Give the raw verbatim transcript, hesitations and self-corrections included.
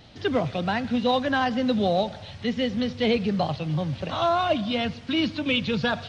Mister Brocklebank, who's organising the walk. This is Mister Higginbottom Humphrey. Ah, yes. Pleased to meet you, sir.